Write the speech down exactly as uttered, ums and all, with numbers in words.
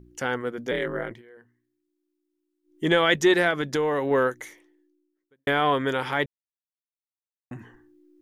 time of the day around here. You know, I did have a door at work, but now I'm in a high